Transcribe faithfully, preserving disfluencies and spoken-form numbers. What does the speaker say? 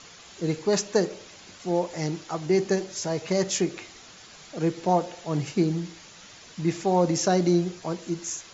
requested for an updated psychiatric report on him before deciding on its